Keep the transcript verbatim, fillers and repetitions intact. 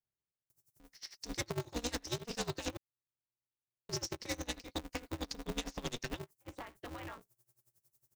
De como oye, a ti el hígado te lo pues es que créeme que contigo como tu comida favorita, ¿no? Exacto, bueno,